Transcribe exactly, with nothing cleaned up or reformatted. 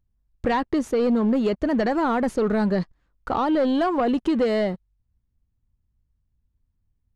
Practice செய்யணும்னு எத்தனை தடவை ஆட சொல்றாங்க, காலெல்லாம் வலிக்குதே.